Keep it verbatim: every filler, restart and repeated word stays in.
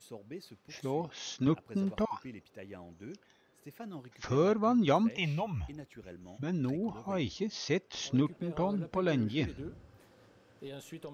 Slå snutten på. Før var han jamt innom, men nå har jeg ikke sett snutten på han på lenge.